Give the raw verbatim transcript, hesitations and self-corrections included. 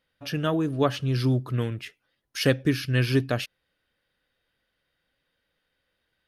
zaczynały właśnie żółknąć przepyszne żyta